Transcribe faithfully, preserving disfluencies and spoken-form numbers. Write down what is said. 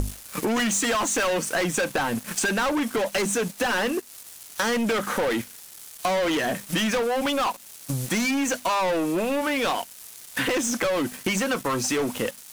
we see ourselves a Zidane. So now we've got a Zidane and a Cruyff. Oh yeah, these are warming up. These are warming up. Let's go. He's in a Brazil kit.